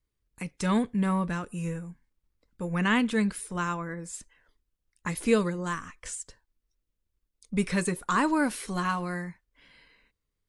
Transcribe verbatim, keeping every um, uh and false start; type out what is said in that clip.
I don't know about you, but when I drink flowers, I feel relaxed. Because if I were a flower,